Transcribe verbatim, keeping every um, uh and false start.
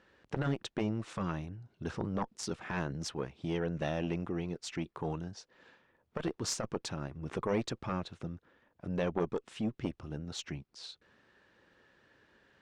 The night being fine, little knots of hands were here and there lingering at street corners, but it was supper time with the greater part of them, and there were but few people in the streets.